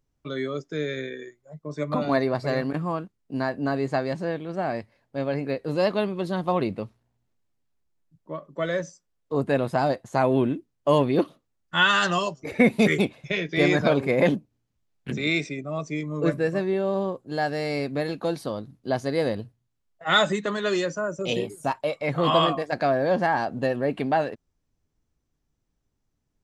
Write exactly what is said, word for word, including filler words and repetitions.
lo dio este, ay, ¿cómo se llama? Como él iba a ser el Mariano. mejor, na- nadie sabía hacerlo, ¿sabes? Me parece increíble. ¿Ustedes cuál es mi personaje favorito? ¿Cu- ¿Cuál es? Usted lo sabe, Saúl, obvio. Ah, no, sí, Qué sí, mejor Saúl. que él. Sí, sí, no, sí, muy bueno. ¿Usted se No. vio la de Ver el Col Sol, la serie de él? Ah, sí, también la vi, esa, esa sí. Esa, es, es justamente No, esa acaba de ver, o sea, de Breaking Bad.